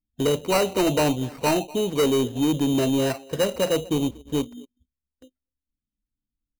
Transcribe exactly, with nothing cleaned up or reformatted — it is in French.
Le poil tombant du front couvre les yeux d'une manière très caractéristique.